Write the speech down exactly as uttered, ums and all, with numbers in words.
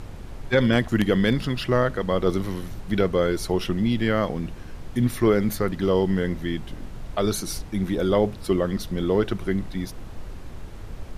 Sehr merkwürdiger Menschenschlag, aber da sind wir wieder bei Social Media und Influencer, die glauben irgendwie, alles ist irgendwie erlaubt, solange es mir Leute bringt, die es